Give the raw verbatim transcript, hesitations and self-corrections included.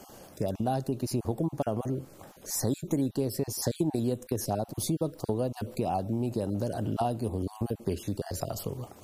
कि अल्लाह के किसी हुक्म पर अमल सही तरीके से सही नीयत के साथ उसी वक्त होगा जबकि आदमी के अंदर अल्लाह के हुजूर में पेशी का एहसास होगा।